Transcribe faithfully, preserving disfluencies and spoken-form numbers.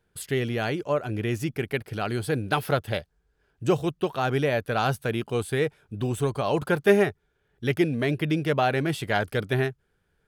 آسٹریلیائی اور انگریزی کرکٹ کھلاڑیوں سے نفرت ہے جو خود تو قابل اعتراض طریقوں سے دوسروں کو آؤٹ کرتے ہیں لیکن منکیڈنگ کے بارے میں شکایت کرتے ہیں۔